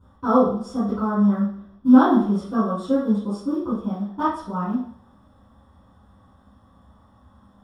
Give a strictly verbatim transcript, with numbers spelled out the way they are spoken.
"Oh," said the gardener, "none of his fellow servants will sleep with him, that's why."